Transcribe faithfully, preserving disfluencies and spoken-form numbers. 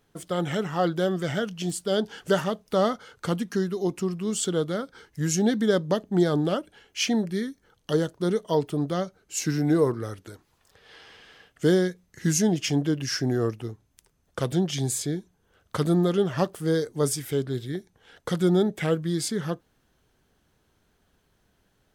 her halden ve her cinsten ve hatta Kadıköy'de oturduğu sırada yüzüne bile bakmayanlar şimdi ayakları altında sürünüyorlardı. Ve hüzün içinde düşünüyordu. Kadın cinsi, kadınların hak ve vazifeleri, kadının terbiyesi hak